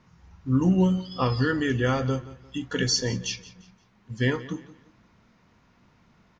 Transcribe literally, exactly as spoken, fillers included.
Lua avermelhada e crescente, vento